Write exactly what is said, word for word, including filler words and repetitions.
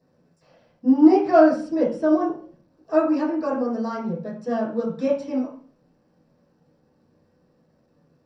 Nico Smith, someone, oh, we haven't got him on the line yet, but uh, we'll get him